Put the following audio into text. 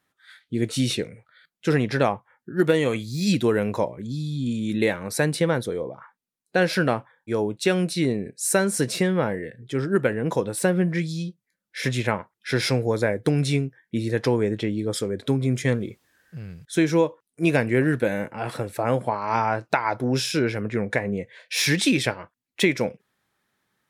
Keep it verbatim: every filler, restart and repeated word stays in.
一个畸形，就是你知道日本有一亿多人口，一亿两三千万左右吧，但是呢有将近三四千万人，就是日本人口的三分之一实际上是生活在东京以及它周围的这一个所谓的东京圈里。嗯，所以说你感觉日本啊很繁华大都市什么这种概念，实际上这种